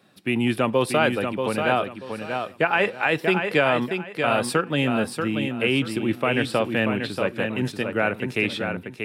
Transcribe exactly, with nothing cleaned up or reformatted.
It's being used on both sides, like you pointed out. Like you pointed out. Yeah, I, I think, yeah, I, um, I think uh, certainly in the, uh, certainly the in the age that we find ourselves in, which is like that instant gratification.